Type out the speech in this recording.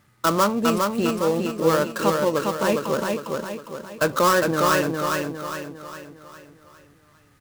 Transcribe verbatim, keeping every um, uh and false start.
Among these Among people these were a couple of cyclists, a gardener,